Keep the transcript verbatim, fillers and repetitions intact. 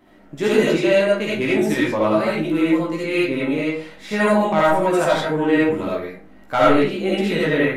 যদি জিগাইনাকে gaming series বলা হয় কিন্তু এই ফোন থেকে গেমিং এ সেরকম পারফরম্যান্স আশা করলে ভুল হবে, কারণ এটি এন্ট্রি লেভেলের